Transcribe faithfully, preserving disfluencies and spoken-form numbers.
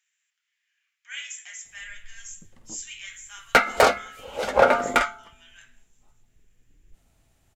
Braised asparagus, sweet and sour calamari, and roasted omelette.